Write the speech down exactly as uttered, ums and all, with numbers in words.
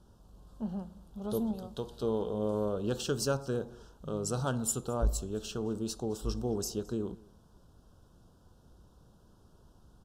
Угу, тобто, тобто, якщо взяти загальну ситуацію, якщо ви військовослужбовець, який